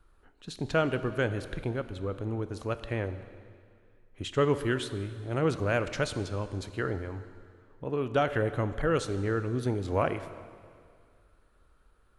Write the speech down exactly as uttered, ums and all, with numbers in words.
just in time to prevent his picking up his weapon with his left hand. He struggled fiercely, and I was glad of Tressman's help in securing him, although the doctor had come perilously near to losing his life.